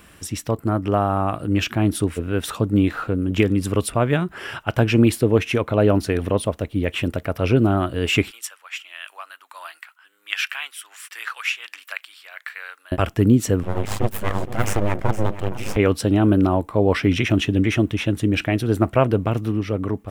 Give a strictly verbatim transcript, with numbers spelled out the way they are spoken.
jest istotna dla mieszkańców wschodnich dzielnic Wrocławia, a także miejscowości okalających Wrocław, takich jak Święta Katarzyna, Siechnice, właśnie Łany Długołęka. Mieszkańców tych osiedli, takich jak Partynice, to dzisiaj oceniamy na około sześćdziesiąt do siedemdziesięciu tysięcy mieszkańców. To jest naprawdę bardzo duża grupa